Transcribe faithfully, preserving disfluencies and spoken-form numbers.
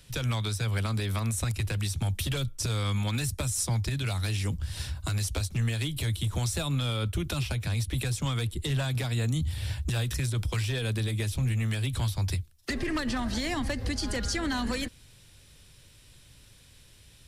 L'hôpital Nord de Sèvres est l'un des vingt-cinq établissements pilotes euh, Mon Espace Santé de la région. Un espace numérique qui concerne euh, tout un chacun. Explication avec Ella Gariani, directrice de projet à la délégation du numérique en santé. Depuis le mois de janvier, en fait, petit à petit, on a envoyé